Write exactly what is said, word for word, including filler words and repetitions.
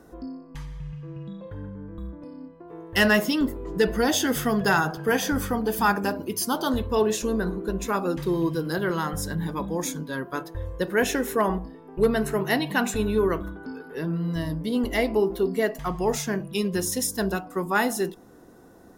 And I think the pressure from that, pressure from the fact that it's not only Polish women who can travel to the Netherlands and have abortion there, but the pressure from women from any country in Europe um, being able to get abortion in the system that provides it